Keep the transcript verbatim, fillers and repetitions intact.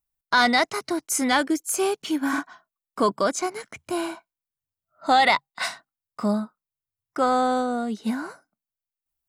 あなたとつなぐチェーピは、ここじゃなくて、ほら、こ、こよ。